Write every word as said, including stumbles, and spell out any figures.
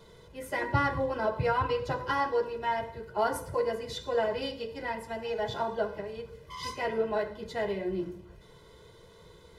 Hiszen pár hónapja még csak álmodni mertük azt, hogy az iskola régi kilencven éves ablakait sikerül majd kicserélni.